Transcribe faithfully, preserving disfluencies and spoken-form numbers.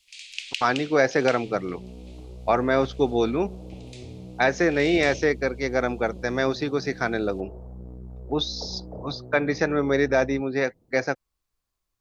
पानी को ऐसे गर्म कर लूं और मैं उसको बोलूं ऐसे नहीं ऐसे करके गर्म करते हैं, मैं उसी को सिखाने लगूं, उस उस कंडीशन में मेरी दादी मुझे कैसा